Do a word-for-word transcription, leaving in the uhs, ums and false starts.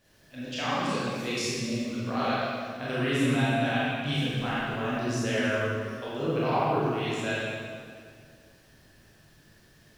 And the challenge that we face in making the product, and the reason that that beef and plant blend is there a little bit awkwardly, is that